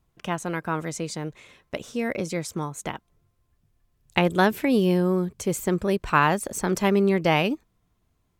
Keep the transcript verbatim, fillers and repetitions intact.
Cass on our conversation, but here is your small step. I'd love for you to simply pause sometime in your day